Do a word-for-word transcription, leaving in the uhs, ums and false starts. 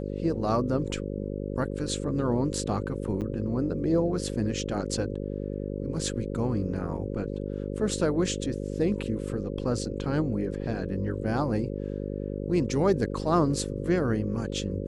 He allowed them to breakfast from their own stock of food, and when the meal was finished, Dot said, "We must be going now, but first I wish to thank you for the pleasant time we have had in your valley. We enjoyed the clowns very much indeed."